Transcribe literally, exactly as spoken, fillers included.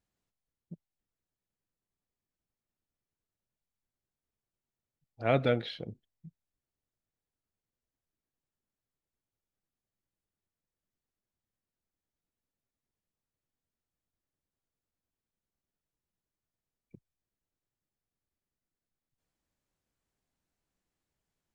Ja, danke schön.